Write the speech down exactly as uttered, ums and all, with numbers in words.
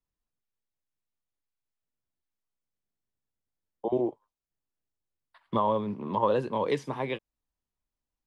أوه! ما هو ما هو لازم ما هو اسم حاجة